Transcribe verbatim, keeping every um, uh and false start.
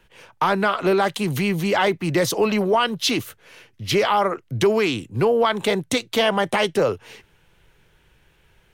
Anak lelaki V V I P. There's only one chief. J R Dewey. No one can take care of my title.